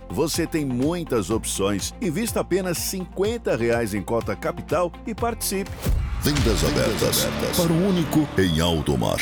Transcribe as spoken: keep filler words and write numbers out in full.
Você tem muitas opções. Invista apenas cinquenta reais em cota capital e participe. Vendas abertas para o único em Alto Mar.